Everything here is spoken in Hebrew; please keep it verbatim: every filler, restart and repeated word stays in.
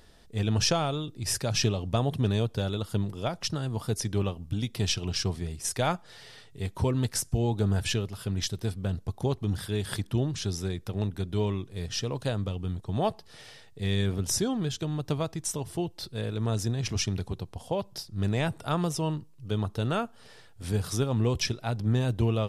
למשל, עסקה של ארבע מאות מניות תעלה לכם רק שניים וחצי דולר בלי קשר לשווי העסקה. קולמקס פרו גם מאפשרת לכם להשתתף בהנפקות במחירי חיתום, שזה יתרון גדול שלא קיים בהרבה מקומות. ולסיום, יש גם מטבת הצטרפות למאזיני שלושים דקות הפחות, מניית אמזון במתנה, והחזר עמלות של עד מאה דולר